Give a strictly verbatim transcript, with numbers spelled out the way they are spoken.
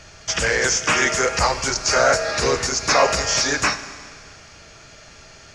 Ass nigga, I'm just tired of this talking shit.